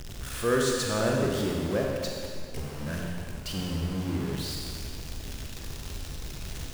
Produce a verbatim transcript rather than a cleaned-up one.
First time that he had wept in nineteen years.